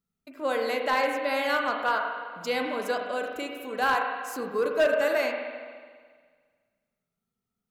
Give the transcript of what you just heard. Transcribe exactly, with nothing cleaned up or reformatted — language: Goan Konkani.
एक व्हडलें दायज मेळ्ळां म्हाका जें म्हजो अर्थीक फुडार सुगूर करतलें.